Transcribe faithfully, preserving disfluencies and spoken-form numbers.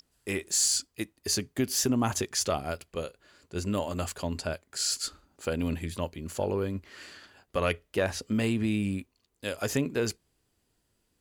it's it, it's a good cinematic start, but there's not enough context for anyone who's not been following. But I guess maybe I think there's